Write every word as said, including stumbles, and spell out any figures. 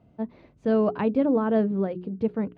So I did a lot of like different